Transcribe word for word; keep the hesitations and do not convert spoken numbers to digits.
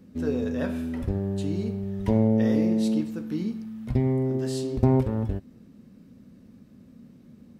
The F, G, A, skip the B, and the C.